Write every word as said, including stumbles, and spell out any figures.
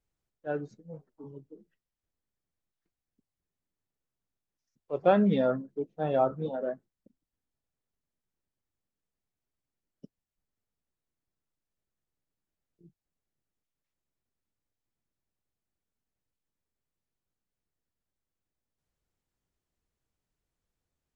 क्या पता नहीं यार, मुझे इतना याद नहीं आ रहा है।